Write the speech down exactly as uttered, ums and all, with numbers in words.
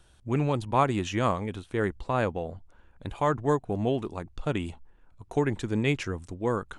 When one's body is young, it is very pliable, and hard work will mold it like putty, according to the nature of the work.